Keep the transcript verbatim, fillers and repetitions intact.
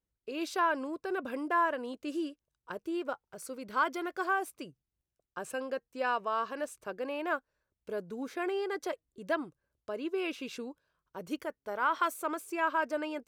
एषा नूतनभण्डारनीतिः अतीव असुविधाजनकः अस्ति, असङ्गत्या वाहनस्थगनेन, प्रदूषणेन च इदं परिवेशिषु अधिकतराः समस्याः जनयति।